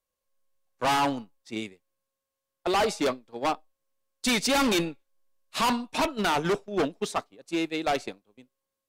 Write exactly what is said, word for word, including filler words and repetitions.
brown สิอะไรเสียงถือว่าจีเจียงอินฮัมพันนาลูกหวงกุศักดิ์เจเวไลเสียงทวิน